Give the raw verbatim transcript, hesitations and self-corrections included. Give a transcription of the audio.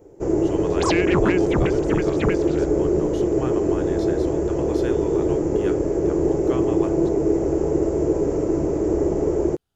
Suomalaisen valtuutettu on noussut maailmanmaineeseen soittamalla sellolla nokkia ja muokkaamalla